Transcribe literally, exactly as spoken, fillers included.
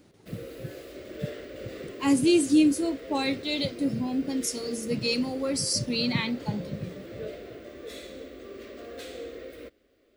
As these games were ported to home consoles, the Game Over screen and continued.